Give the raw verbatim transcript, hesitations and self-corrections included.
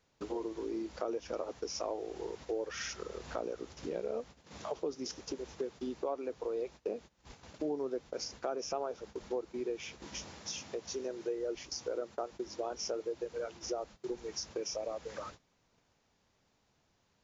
Gorului, cale ferată sau Porsche, cale rutieră. Au fost discuții despre viitoarele proiecte. Unul de care s-a mai făcut vorbire și, și ne ținem de el și sperăm ca în câțiva ani să-l vedem realizat, drumul expres Arad-Oradea.